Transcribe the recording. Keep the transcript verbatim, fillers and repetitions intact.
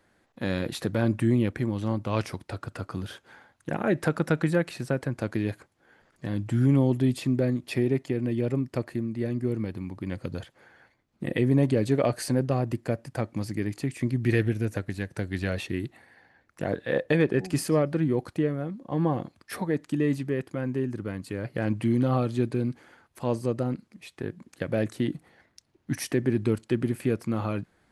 Ee, işte ben düğün yapayım, o zaman daha çok takı takılır. Ya ay, takı takacak kişi zaten takacak. Yani düğün olduğu için ben çeyrek yerine yarım takayım diyen görmedim bugüne kadar. Yani evine gelecek, aksine daha dikkatli takması gerekecek. Çünkü birebir de takacak takacağı şeyi. Yani e- evet, etkisi Evet. vardır, yok diyemem, ama çok etkileyici bir etmen değildir bence ya. Yani düğüne harcadığın fazladan işte, ya belki üçte biri, dörtte biri fiyatına harcadığın